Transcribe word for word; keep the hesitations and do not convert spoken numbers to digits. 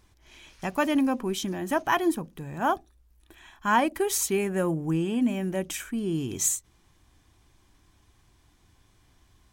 약화되는 거 보시면서 빠른 속도요. I could see the wind in the trees.